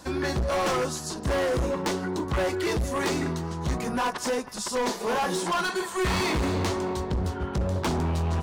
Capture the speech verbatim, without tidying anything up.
Us today, we're breaking free. You cannot take the soul, but I just wanna be free.